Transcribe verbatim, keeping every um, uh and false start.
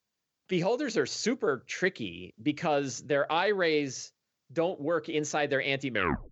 beholders are super tricky because their eye rays don't work inside their anti-mirror.